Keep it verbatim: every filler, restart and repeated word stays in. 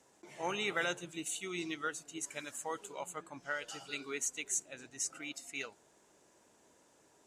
Only relatively few universities can afford to offer comparative linguistics as a discrete field.